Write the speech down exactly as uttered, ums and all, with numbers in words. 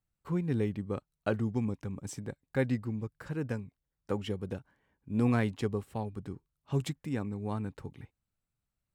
ꯑꯩꯈꯣꯏꯅ ꯂꯩꯔꯤꯕ ꯑꯔꯨꯕ ꯃꯇꯝ ꯑꯁꯤꯗ ꯀꯔꯤꯒꯨꯝꯕ ꯈꯔꯗꯪ ꯇꯧꯖꯕꯗ ꯅꯨꯡꯉꯥꯏꯖꯕ ꯐꯥꯎꯕꯗꯨ ꯍꯧꯖꯤꯛꯇꯤ ꯌꯥꯝꯅ ꯋꯥꯅ ꯊꯣꯛꯂꯦ꯫